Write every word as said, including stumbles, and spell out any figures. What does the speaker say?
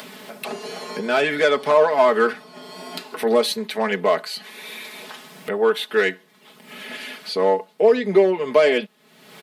And now you've got a power auger for less than twenty bucks. It works great. So, or you can go and buy a